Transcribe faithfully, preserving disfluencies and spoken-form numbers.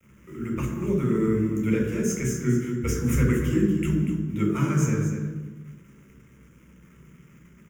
Le parcours de, de la pièce, qu'est-ce que, parce que vous fabriquez tout de A à Z.